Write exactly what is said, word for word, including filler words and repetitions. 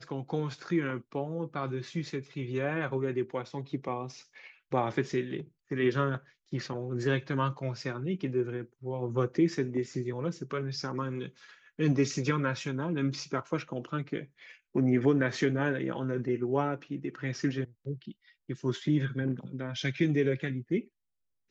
qu'on construit un pont par-dessus cette rivière où il y a des poissons qui passent? Bon, en fait, c'est les, c'est les gens qui sont directement concernés qui devraient pouvoir voter cette décision-là. C'est pas nécessairement une, une décision nationale, même si parfois je comprends que au niveau national, on a des lois puis des principes généraux qu'il faut suivre même dans, dans chacune des localités.